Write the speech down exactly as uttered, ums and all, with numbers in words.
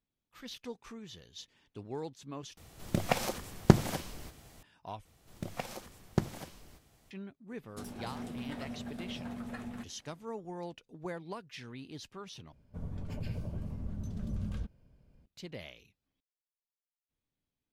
Crystal Cruises, the world's most off river yacht and expedition. Discover a world where luxury is personal. Today.